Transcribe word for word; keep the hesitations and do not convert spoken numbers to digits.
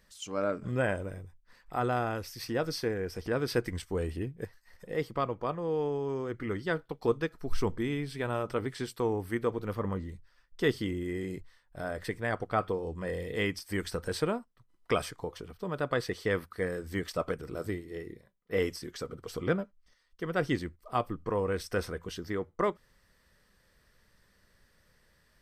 Σοβαρά. Ναι, ναι, ναι. Αλλά στις χιλιάδες, στα χιλιάδες settings που έχει, έχει πάνω-πάνω επιλογή για το codec που χρησιμοποιείς για να τραβήξεις το βίντεο από την εφαρμογή. Και έχει, ε, ξεκινάει από κάτω με έιτς διακόσια εξήντα τέσσερα, κλασικό ξέρεις αυτό, μετά πάει σε χεβ διακόσια εξήντα πέντε, δηλαδή έιτς διακόσια εξήντα πέντε πώς το λένε, και μετά αρχίζει Apple ProRes τετρακόσια είκοσι δύο Pro.